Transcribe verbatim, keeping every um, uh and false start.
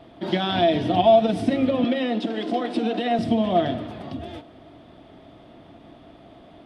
Guys, all the single men to report to the dance floor.